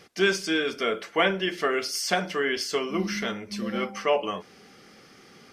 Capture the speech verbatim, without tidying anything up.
This is the twenty-first century solution to the problem.